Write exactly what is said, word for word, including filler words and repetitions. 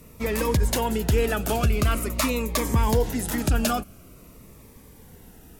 Hello, the stormy gale, I'm balling as a king, cause my hope is built on nothing.